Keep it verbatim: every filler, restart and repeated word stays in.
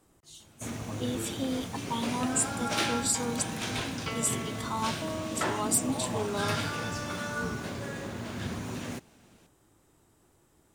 If he abandons the pursuit, it's because it wasn't true love.